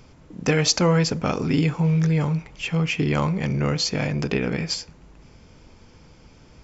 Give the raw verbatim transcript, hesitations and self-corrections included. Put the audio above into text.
There are stories about Lee Hoon Leong, Chow Chee Yong, and Noor Sia in the database.